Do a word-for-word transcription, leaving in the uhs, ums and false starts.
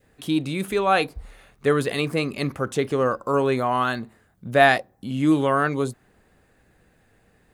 Key, do you feel like there was anything in particular early on that you learned was